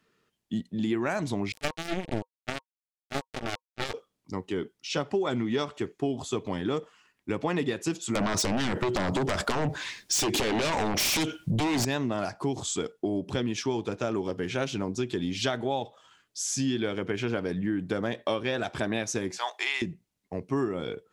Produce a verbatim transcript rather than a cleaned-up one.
il, les Rams ont jamais... Donc, euh, chapeau à New York pour ce point-là. Le point négatif, tu l'as mentionné un peu tantôt, par contre, c'est que là, on chute deuxième dans la course au premier choix au total au repêchage. C'est donc dire que les Jaguars, si le repêchage avait lieu demain, auraient la première sélection et on peut, euh,